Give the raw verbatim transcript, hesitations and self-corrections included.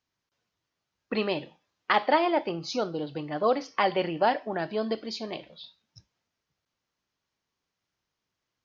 Primero, atrae la atención de los Vengadores al derribar un avión de prisioneros.